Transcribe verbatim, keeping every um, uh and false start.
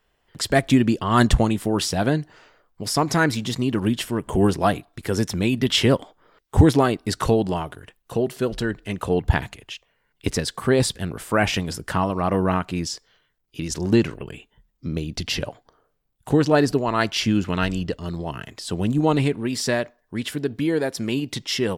expect you to be on twenty-four seven? Well, sometimes you just need to reach for a Coors Light because it's made to chill. Coors Light is cold lagered, cold filtered, and cold packaged. It's as crisp and refreshing as the Colorado Rockies. It is literally made to chill. Coors Light is the one I choose when I need to unwind. So when you want to hit reset, reach for the beer that's made to chill.